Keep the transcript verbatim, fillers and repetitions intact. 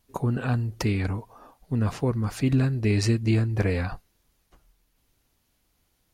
con Antero, una forma finlandese di Andrea.